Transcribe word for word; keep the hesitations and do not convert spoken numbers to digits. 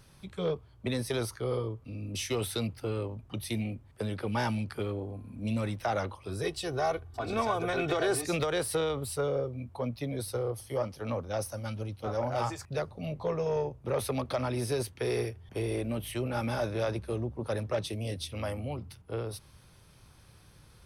Că, bineînțeles că și eu sunt uh, puțin, pentru că mai am încă minoritar acolo zece, dar nu, îmi doresc, îmi doresc să, să continui să fiu antrenor. De asta mi-am dorit totdeauna. De acum încolo vreau să mă canalizez pe, pe noțiunea mea, adică lucru care îmi place mie cel mai mult. Uh,